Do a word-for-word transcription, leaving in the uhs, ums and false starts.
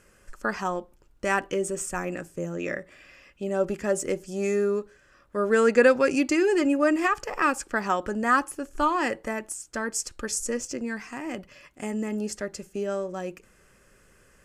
for help, that is a sign of failure. You know, because if you were really good at what you do, then you wouldn't have to ask for help. And that's the thought that starts to persist in your head. And then you start to feel like